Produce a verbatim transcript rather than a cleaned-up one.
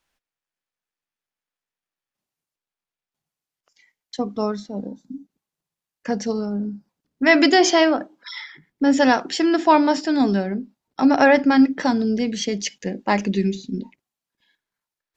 Çok doğru söylüyorsun. Katılıyorum. Ve bir de şey var. Mesela şimdi formasyon alıyorum. Ama öğretmenlik kanunu diye bir şey çıktı. Belki duymuşsundur.